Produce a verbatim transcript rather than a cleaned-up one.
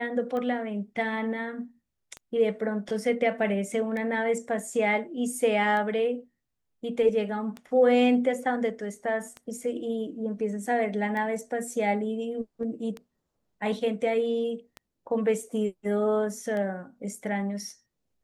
mirando por la ventana y de pronto se te aparece una nave espacial y se abre y te llega un puente hasta donde tú estás y, se, y, y empiezas a ver la nave espacial y, y hay gente ahí con vestidos uh, extraños.